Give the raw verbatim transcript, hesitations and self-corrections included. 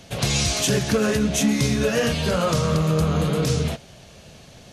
čekaju čiveta.